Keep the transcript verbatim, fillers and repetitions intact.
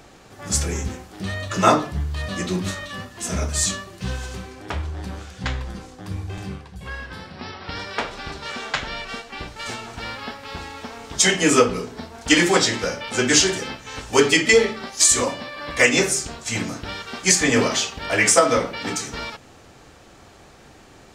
настроение. К нам идут за радостью. Чуть не забыл. Телефончик-то запишите. Вот теперь все. Конец фильма. Искренне ваш Александр Литвин.